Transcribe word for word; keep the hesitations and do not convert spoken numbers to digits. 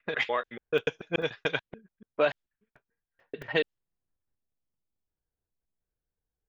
but